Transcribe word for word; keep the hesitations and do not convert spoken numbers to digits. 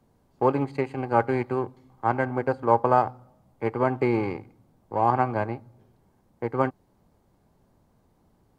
polling స్టేషన్కి అటు ఇటు హండ్రెడ్ మీటర్స్ లోపల ఎటువంటి వాహనం కానీ ఎటువంటి